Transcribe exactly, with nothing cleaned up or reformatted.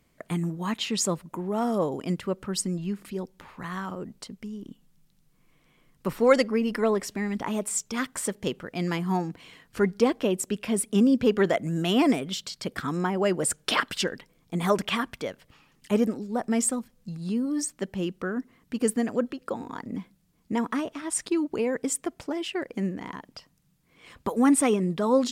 and watch yourself grow into a person you feel proud to be. Before the Greedy Girl experiment, I had stacks of paper in my home for decades because any paper that managed to come my way was captured and held captive. I didn't let myself use the paper because then it would be gone. Now I ask you, where is the pleasure in that? But once I indulged